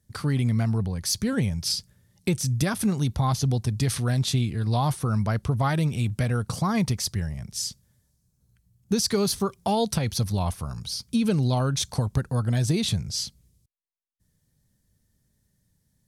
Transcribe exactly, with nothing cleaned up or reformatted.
creating a memorable experience, it's definitely possible to differentiate your law firm by providing a better client experience. This goes for all types of law firms, even large corporate organizations.